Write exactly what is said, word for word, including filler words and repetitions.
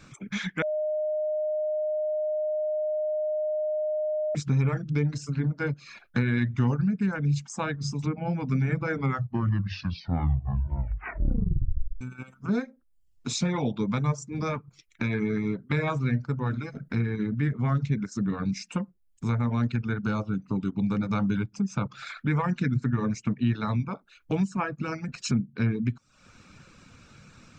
İşte herhangi bir dengesizliğimi de e, görmedi, yani hiçbir saygısızlığım olmadı. Neye dayanarak böyle bir şey söyledi? E, ve şey oldu, ben aslında e, beyaz renkli böyle e, bir Van kedisi görmüştüm. Zaten Van kedileri beyaz renkli oluyor. Bunda neden belirttiysem. Bir Van kedisi görmüştüm İrlanda. Onu sahiplenmek için e, bir